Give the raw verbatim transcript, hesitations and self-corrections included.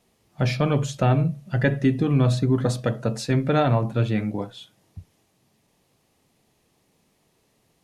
Això no obstant, aquest títol no ha sigut respectat sempre en altres llengües.